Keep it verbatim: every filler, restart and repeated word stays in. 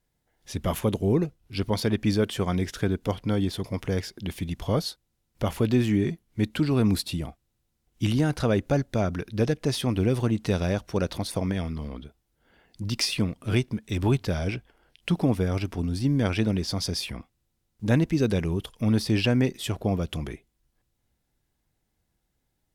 C'est parfois drôle, je pense à l'épisode sur un extrait de Portnoy et son complexe de Philippe Ross, parfois désuet, mais toujours émoustillant. Il y a un travail palpable d'adaptation de l'œuvre littéraire pour la transformer en ondes. Diction, rythme et bruitage, tout converge pour nous immerger dans les sensations. D'un épisode à l'autre, on ne sait jamais sur quoi on va tomber.